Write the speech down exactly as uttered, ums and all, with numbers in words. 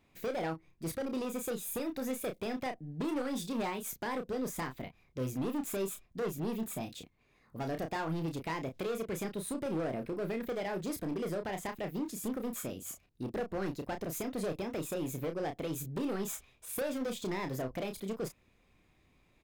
federal disponibilize seiscentos e setenta bilhões de reais para o Plano Safra dois mil e vinte e seis a dois mil e vinte e sete. O valor total reivindicado é treze por cento superior ao que o governo federal disponibilizou para a safra vinte e cinco a vinte e seis e propõe que quatrocentos e oitenta e seis vírgula três bilhões sejam destinados ao crédito de custeio.